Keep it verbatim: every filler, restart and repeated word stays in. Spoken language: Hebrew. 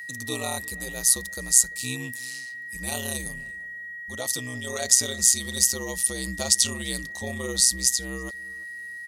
גדולה כדי לעשות כאן עסקים. הנה הרעיון. Good afternoon, Your Excellency, Minister of Industry and Commerce, Mister